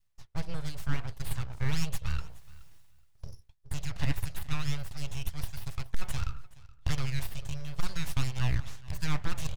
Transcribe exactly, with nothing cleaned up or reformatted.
was moving forward with this type of arrangement. Did your past experience lead you to a specific budget? I know you're seeking new vendors right now. Is there a budget